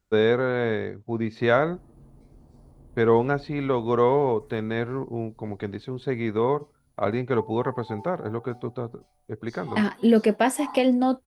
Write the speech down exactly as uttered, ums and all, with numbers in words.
poder eh, judicial, pero aún así logró tener un, como quien dice, un seguidor, alguien que lo pudo representar. Es lo que tú estás explicándome. Ah, lo que pasa es que él no